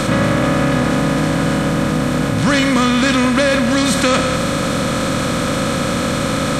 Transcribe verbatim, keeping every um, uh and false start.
Bring my little red rooster.